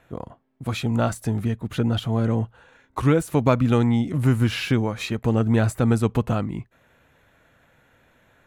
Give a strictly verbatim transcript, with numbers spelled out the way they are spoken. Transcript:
W osiemnastym wieku przed naszą erą Królestwo Babilonii wywyższyło się ponad miasta Mezopotamii.